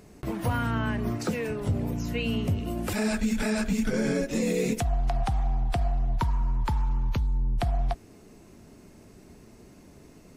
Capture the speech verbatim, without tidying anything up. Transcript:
One, two, three. Happy, happy birthday.